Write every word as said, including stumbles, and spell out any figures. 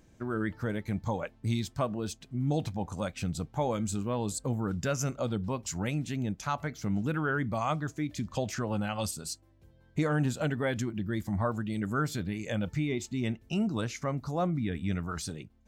literary critic and poet. He's published multiple collections of poems, as well as over a dozen other books ranging in topics from literary biography to cultural analysis. He earned his undergraduate degree from Harvard University and a P H D in English from Columbia University.